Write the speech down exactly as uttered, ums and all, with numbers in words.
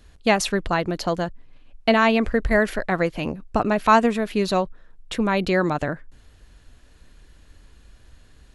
"Yes," replied Matilda, "and I am prepared for everything but my father's refusal to my dear mother."